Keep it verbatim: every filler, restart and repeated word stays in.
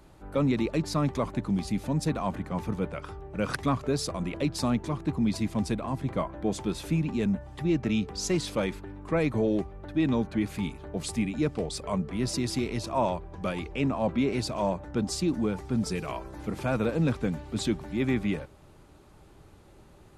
kan jy die Uitsaai-Klagtekommissie van Suid-Afrika verwittig. Rig klagtes aan die Uitsaai-Klagtekommissie van Suid-Afrika, posbus vier een twee drie ses vyf, Craig Hall twee nul twee vier, of stuur die e-pos aan b c c s a by n a b s a punt co punt z a. Vir verdere inligting besoek w w w punt